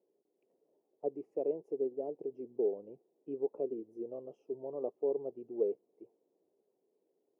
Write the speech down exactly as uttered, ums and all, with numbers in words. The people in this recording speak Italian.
A differenza degli altri gibboni, i vocalizzi non assumono la forma di duetti.